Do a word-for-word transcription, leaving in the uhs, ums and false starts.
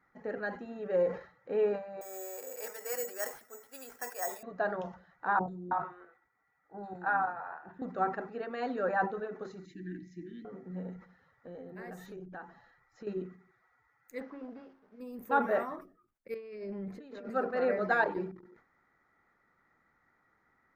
alternative e, e vedere diversi punti di vista che aiutano a, a, a, appunto, a capire meglio e a dove posizionarsi eh, eh, nella eh sì. scelta. Sì. E quindi mi informerò e ci informeremo, dai.